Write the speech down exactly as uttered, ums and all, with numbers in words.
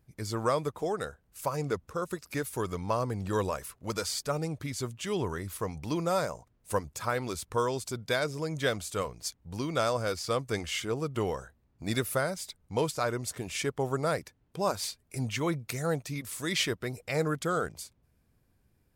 is around the corner. Find the perfect gift for the mom in your life with a stunning piece of jewelry from Blue Nile. From timeless pearls to dazzling gemstones, Blue Nile has something she'll adore. Need it fast? Most items can ship overnight. Plus, enjoy guaranteed free shipping and returns.